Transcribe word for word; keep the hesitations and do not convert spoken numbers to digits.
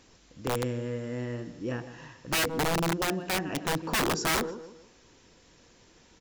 Then yeah, then, then one time I can cook also.